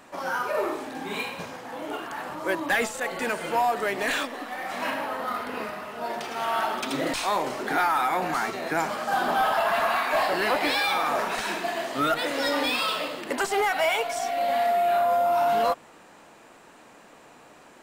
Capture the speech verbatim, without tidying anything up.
We're dissecting a frog right now. Oh God! Oh my God! Look at uh, it doesn't have eggs.